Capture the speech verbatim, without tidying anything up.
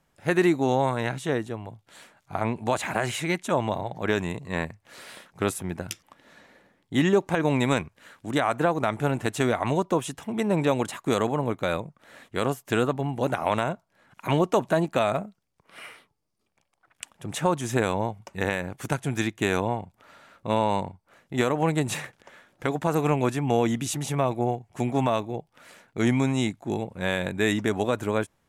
해드리고 예, 하셔야죠. 뭐, 안, 뭐 잘하시겠죠. 뭐 어련히. 예, 그렇습니다. 일육팔공님은 우리 아들하고 남편은 대체 왜 아무것도 없이 텅 빈 냉장고를 자꾸 열어보는 걸까요? 열어서 들여다보면 뭐 나오나? 아무것도 없다니까. 좀 채워주세요. 예, 부탁 좀 드릴게요. 어, 열어보는 게 이제 배고파서 그런 거지 뭐 입이 심심하고 궁금하고 의문이 있고 예, 내 입에 뭐가 들어갈